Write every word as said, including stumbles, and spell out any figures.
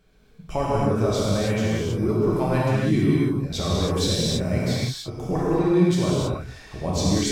Partner with us financially, we'll provide to you, as our way of saying thanks, a quarterly newsletter. Once a year